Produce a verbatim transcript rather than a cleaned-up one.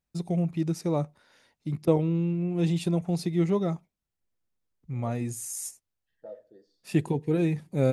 corrompida, sei lá. Então a gente não conseguiu jogar, mas Chato isso. ficou por aí.